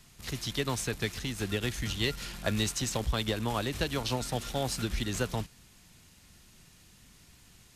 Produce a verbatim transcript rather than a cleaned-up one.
critiqué dans cette crise des réfugiés. Amnesty s'en prend également à l'état d'urgence en France depuis les attentats.